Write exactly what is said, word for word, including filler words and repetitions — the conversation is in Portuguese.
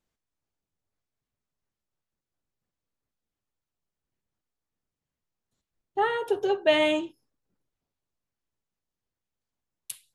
Ah, tudo bem.